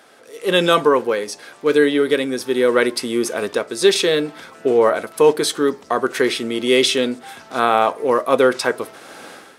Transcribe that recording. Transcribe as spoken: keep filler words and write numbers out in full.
in a number of ways. Whether you are getting this video ready to use at a deposition or at a focus group, arbitration, mediation, uh, or other type of